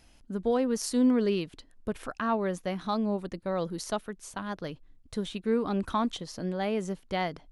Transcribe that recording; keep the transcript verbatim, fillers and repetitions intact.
The boy was soon relieved, but for hours they hung over the girl, who suffered sadly, till she grew unconscious and lay as if dead.